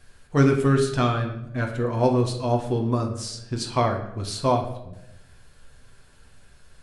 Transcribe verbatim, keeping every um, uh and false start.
For the first time, after all those awful months, his heart was softened.